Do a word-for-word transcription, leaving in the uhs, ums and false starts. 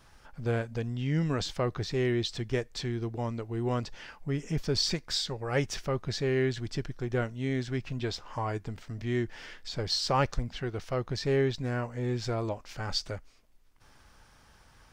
the the numerous focus areas to get to the one that we want. We if there's six or eight focus areas we typically don't use, we can just hide them from view. So cycling through the focus areas now is a lot faster.